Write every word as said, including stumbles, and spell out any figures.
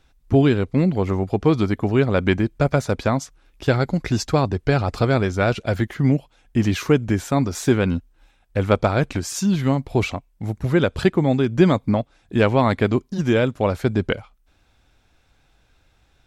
Pour y répondre, je vous propose de découvrir la B D Papa Sapiens, qui raconte l'histoire des pères à travers les âges avec humour et les chouettes dessins de Sévanie. Elle va paraître le six juin prochain. Vous pouvez la précommander dès maintenant et avoir un cadeau idéal pour la fête des pères.